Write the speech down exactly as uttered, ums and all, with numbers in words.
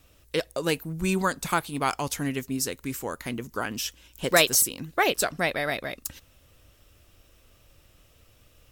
it, like, we weren't talking about alternative music before kind of grunge hits right. the scene. Right, so. right, right, right, right.